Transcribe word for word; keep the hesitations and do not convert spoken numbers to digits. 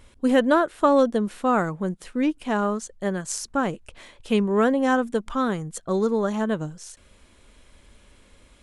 We had not followed them far when three cows and a spike came running out of the pines a little ahead of us.